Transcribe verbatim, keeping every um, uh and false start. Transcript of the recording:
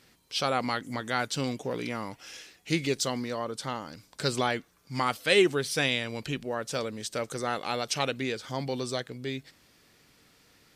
shout out my, my guy Toon Corleone. He gets on me all the time. Because, like, my favorite saying when people are telling me stuff, because I, I try to be as humble as I can be.